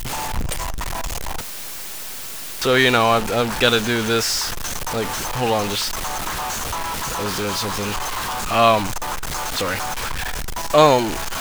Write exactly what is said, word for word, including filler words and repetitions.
So, you know, I've, I've got to do this, like, hold on, just, I was doing something, um, sorry, um,